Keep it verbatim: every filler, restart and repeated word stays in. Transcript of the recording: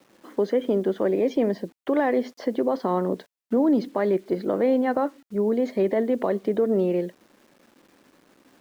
Rahvusesindus oli esimesed tuleristsed juba saanud. Juunis palliti Sloveeniaga, juulis heideldi Balti turniiril.